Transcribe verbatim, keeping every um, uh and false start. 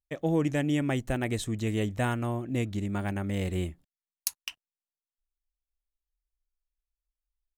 ũhũrithanie maita na gĩcunjĩ gĩa ithano nĩ ngiri magana merĩ